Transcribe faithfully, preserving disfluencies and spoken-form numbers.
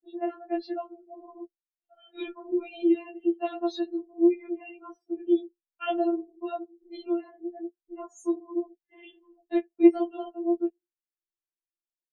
la fece la fuoco, e con cui ieri la facendo buio mi è rimasto lì, allora un bambino è rimasto e qui saltato molto